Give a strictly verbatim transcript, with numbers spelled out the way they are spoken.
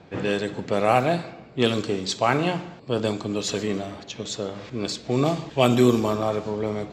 de recuperare. El încă e în Spania. Vedem când o să vină ce o să ne spună. Van de Urmă nu are probleme